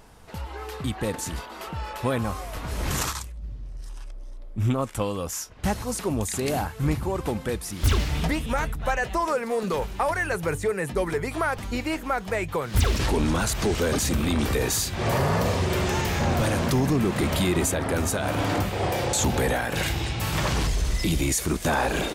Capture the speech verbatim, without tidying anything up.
Y Pepsi. Bueno, no todos. Tacos como sea, mejor con Pepsi. Big Mac para todo el mundo. Ahora en las versiones doble Big Mac y Big Mac Bacon. Con más poder sin límites. Para todo lo que quieres alcanzar, superar y disfrutar.